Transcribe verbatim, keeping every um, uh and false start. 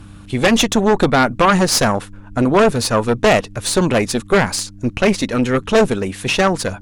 She ventured to walk about by herself and wove herself a bed of some blades of grass and placed it under a clover leaf for shelter.